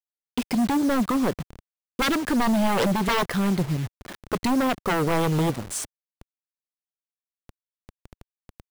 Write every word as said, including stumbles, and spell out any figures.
It can do no good. Let him come in here and be very kind to him, but do not go away and leave us.